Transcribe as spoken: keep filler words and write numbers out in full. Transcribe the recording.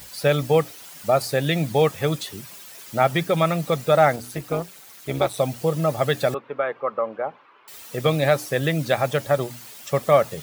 Sailboat बा sailing boat हेउछि नाविक मानक द्वारा आंशिक किंबा संपूर्ण भावे चलुथिबा एक डंगा एवं यह सेलिंग जहाज ठारू छोट अटे।